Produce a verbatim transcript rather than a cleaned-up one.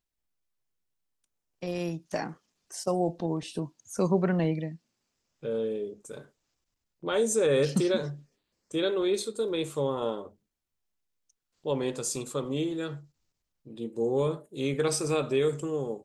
Eita, sou o oposto. Sou rubro-negra. Eita. Mas é, tira, tirando isso também foi uma- um momento assim, família, de boa. E graças a Deus não.